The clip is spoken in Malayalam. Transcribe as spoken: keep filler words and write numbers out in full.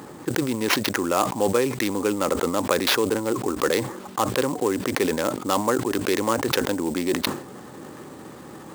ഇത് വിന്യസിച്ചിട്ടുള്ള മൊബൈൽ ടീമുകൾ നടത്തുന്ന പരിശോധനകൾ ഉൾപ്പെടെ അത്തരം ഒഴിപ്പിക്കലിന് നമ്മൾ ഒരു പെരുമാറ്റച്ചട്ടം രൂപീകരിച്ചു.